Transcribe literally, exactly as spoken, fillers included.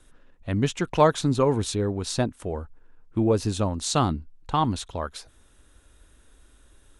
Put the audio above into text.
and Mister Clarkson's overseer was sent for, who was his own son, Thomas Clarkson.